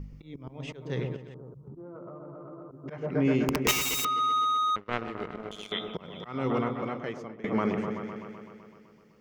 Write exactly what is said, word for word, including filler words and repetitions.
Sì, ma mo should take definitely value it. I know when I when I pay some big money for